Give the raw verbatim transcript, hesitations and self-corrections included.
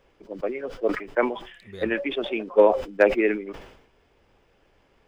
compañeros, porque estamos Bien. en el piso cinco de aquí del mismo.